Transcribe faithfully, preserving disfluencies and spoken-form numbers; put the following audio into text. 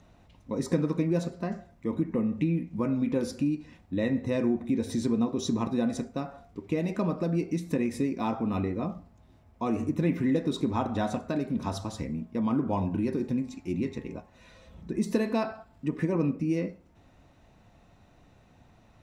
और इसके अंदर तो कहीं भी आ सकता है, क्योंकि इक्कीस मीटर्स की लेंथ है, रोप की रस्सी से बना हो, तो उससे बाहर तो जा नहीं सकता। तो कहने का मतलब ये इस तरह से आर्क बना लेगा और इतना ही फील्ड है तो उसके बाहर जा सकता है, लेकिन खास पास है नहीं, या मान लो बाउंड्री है तो इतनी एरिया चलेगा। तो इस तरह का जो फिगर बनती है